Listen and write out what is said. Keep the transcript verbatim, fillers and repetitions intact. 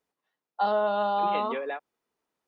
เอ่มันเห็นอ เยอะแล้ว